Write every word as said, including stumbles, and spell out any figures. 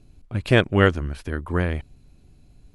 I can't wear them if they're gray.